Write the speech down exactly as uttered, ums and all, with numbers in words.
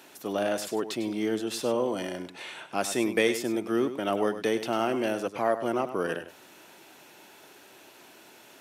the last fourteen years or so, and I sing bass in the group, and I work daytime as a power plant operator.